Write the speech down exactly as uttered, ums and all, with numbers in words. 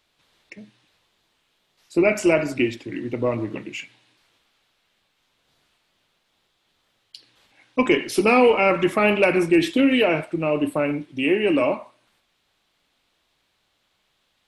Okay. So that's lattice gauge theory with a boundary condition. Okay, so now I have defined lattice gauge theory. I have to now define the area law.